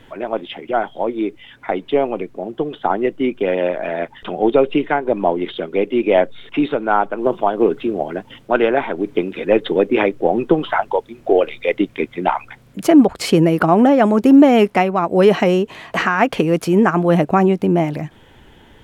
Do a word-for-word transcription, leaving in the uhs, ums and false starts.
咧，我哋除咗係可以係將我哋廣東省一啲嘅誒同澳洲之間嘅貿易上嘅一啲嘅資訊啊等等放喺嗰度之外咧，我哋咧係會定期咧做一啲喺廣東省嗰邊過嚟嘅一啲嘅展覽嘅。即係目前嚟講咧，有冇啲咩計劃會係下一期嘅展覽會係關於啲咩嘅？